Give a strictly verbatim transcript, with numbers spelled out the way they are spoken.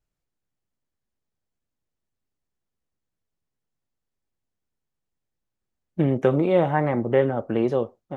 Ừ, tớ nghĩ là hai ngày một đêm là hợp lý rồi.